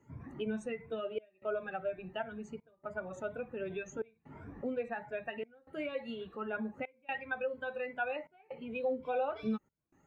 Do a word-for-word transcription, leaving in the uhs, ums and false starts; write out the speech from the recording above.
y no sé todavía qué color me la voy a pintar, no sé si esto os pasa a vosotros, pero yo soy un desastre. Hasta que no estoy allí con la mujer ya que me ha preguntado treinta veces y digo un color, no.